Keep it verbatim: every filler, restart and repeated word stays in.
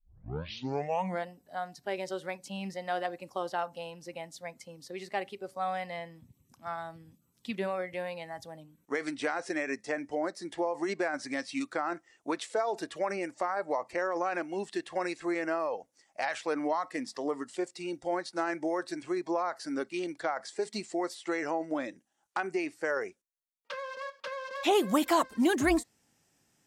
in the long run um, to play against those ranked teams and know that we can close out games against ranked teams. So we just got to keep it flowing and um, keep doing what we're doing, and that's winning. Raven Johnson added ten points and twelve rebounds against UConn, which fell to twenty and five, while Carolina moved to twenty-three and oh. Ashlyn Watkins delivered fifteen points, nine boards, and three blocks in the Gamecocks' fifty-fourth straight home win. I'm Dave Ferry. Hey, wake up. New drinks.